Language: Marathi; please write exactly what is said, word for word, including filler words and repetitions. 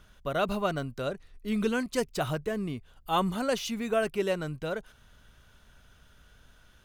पराभवानंतर इंग्लंडच्या चाहत्यांनी आम्हाला शिवीगाळ केल्यानंतर